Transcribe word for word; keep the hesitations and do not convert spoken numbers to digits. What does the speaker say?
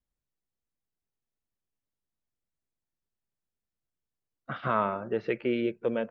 हाँ, जैसे कि एक तो मैं